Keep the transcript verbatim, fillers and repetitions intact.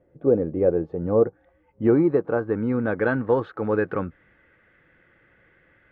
en el día del Señor, y oí detrás de mí una gran voz como de trompeta.